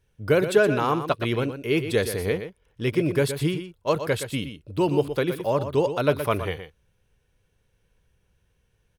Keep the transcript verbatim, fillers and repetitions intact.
گرچہ نام تقریباً ایک جیسے ہیں، لیکن گشتھی اور کشتی دو مختلف اور دو الگ فن ہیں۔